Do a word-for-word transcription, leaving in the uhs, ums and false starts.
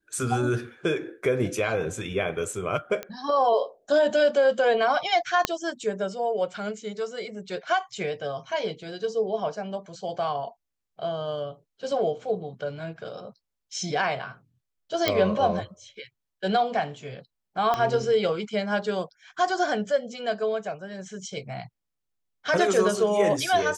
是不是跟你家人是一样的，是吗？然后，对对对对，然后因为他就是觉得说，我长期就是一直觉得，他觉得他也觉得，就是我好像都不受到，呃，就是我父母的那个喜爱啦，就是哦缘分很哦，浅的那种感觉。然后他就嗯，是有一天，他就他就是很震惊的跟我讲这件事情、欸，哎，他就他那个时候是觉得说，因为他是验血